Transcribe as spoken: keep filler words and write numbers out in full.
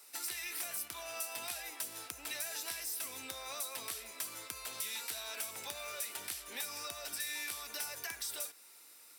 Тихо спой нежной струной, гитара пой мелодию, да так, что